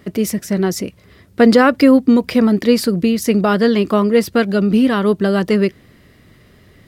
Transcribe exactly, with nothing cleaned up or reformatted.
भारतीय सक्सेना से पंजाब के उप मुख्यमंत्री सुखबीर सिंह बादल ने कांग्रेस पर गंभीर आरोप लगाते हुए